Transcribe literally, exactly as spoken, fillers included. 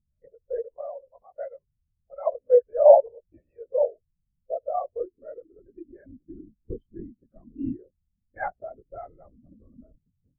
in the state of Maryland when I met him when I was basically all of a few years old. That's how I first met him, and it began to push me to come here after I decided I was going to go to medical school.